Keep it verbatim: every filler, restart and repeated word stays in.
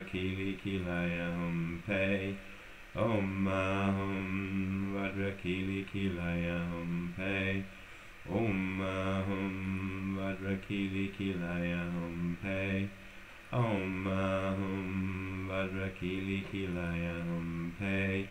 Kili Kilayam Pe Om Ahum Vajra Kili Kilayam Pe Om Ahum Vajra Kili Kilayam Pe Om Ahum Vajra Kili Kilayam Pe